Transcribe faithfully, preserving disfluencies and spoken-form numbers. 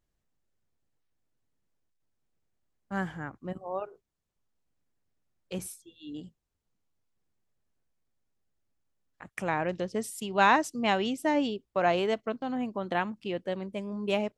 Ajá, mejor es sí. Ah, claro, entonces si vas, me avisas y por ahí de pronto nos encontramos, que yo también tengo un viaje